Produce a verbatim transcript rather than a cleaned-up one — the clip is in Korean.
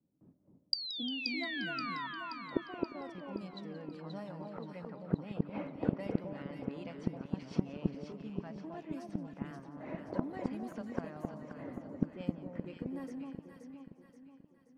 김신영님, 회사에서 제공해준 전화영어 프로그램 덕분에 몇 달 동안 매일 아침 여덟 시에 시딘과 통화를 했습니다. 정말 재밌었어요. 이제 그게 끝나서